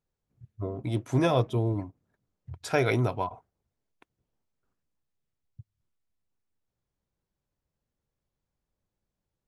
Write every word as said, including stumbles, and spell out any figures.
어, 이게 분야가 좀 차이가 있나 봐.